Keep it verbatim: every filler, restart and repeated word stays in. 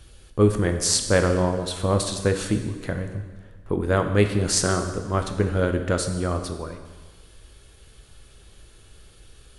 Both men sped along as fast as their feet would carry them, but without making a sound that might have been heard a dozen yards away.